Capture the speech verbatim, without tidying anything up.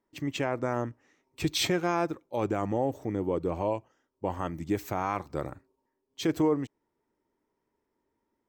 فکر می‌کردم که چقدر آدما و خانواده‌ها با همدیگه فرق دارن. چطور میشه